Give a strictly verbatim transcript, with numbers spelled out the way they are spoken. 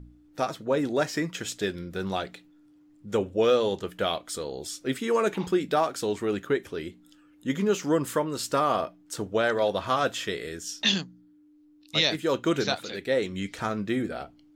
that's way less interesting than, like, the world of Dark Souls. If you want to complete Dark Souls really quickly, you can just run from the start to where all the hard shit is. Like, yeah, if you're good exactly. enough at the game, you can do that.